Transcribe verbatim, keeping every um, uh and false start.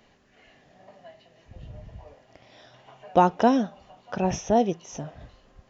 пока красавица